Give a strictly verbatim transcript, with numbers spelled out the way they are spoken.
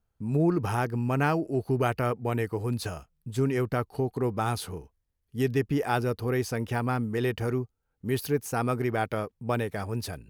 मूल भाग मनाव उखुबाट बनेको हुन्छ, जुन एउटा खोक्रो बाँस हो, यद्यपि आज थोरै सङ्ख्यामा मेलेटहरू मिश्रित सामग्रीबाट बनेका हुन्छन्।